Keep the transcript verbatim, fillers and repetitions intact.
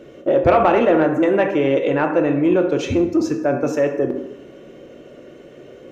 Eh, però Barilla è un'azienda che è nata nel milleottocentosettantasette